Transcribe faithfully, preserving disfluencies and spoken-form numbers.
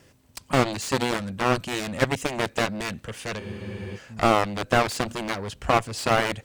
on the city, on the donkey, and everything that that meant prophetically. Um, that that was something that was prophesied